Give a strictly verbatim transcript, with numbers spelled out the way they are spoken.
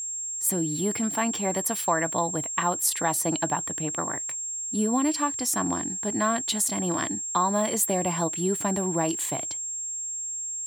so you can find care that's affordable without stressing about the paperwork. You want to talk to someone, but not just anyone. Alma is there to help you find the right fit.